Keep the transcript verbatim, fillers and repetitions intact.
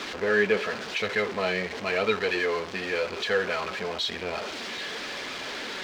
Very different. Check out my, my other video of the, uh, the teardown if you want to see that.